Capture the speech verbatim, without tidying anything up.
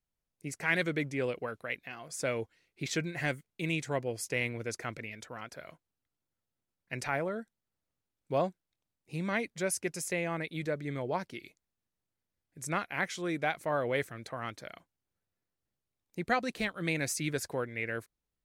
He's kind of a big deal at work right now, so he shouldn't have any trouble staying with his company in Toronto. And Tyler? Well, he might just get to stay on at U W-Milwaukee. It's not actually that far away from Toronto. He probably can't remain a Stevas coordinator